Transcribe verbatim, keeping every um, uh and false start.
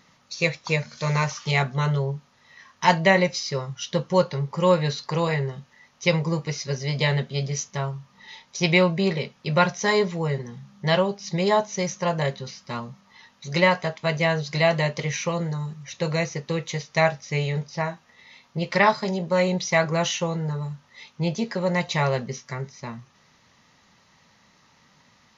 всех тех, кто нас не обманул. Отдали все, что потом, кровью скроено, тем глупость возведя на пьедестал. В себе убили и борца, и воина, народ смеяться и страдать устал. Взгляд отводя от взгляда отрешенного, что гасит очи старца и юнца, ни краха не боимся оглашенного, ни дикого начала без конца.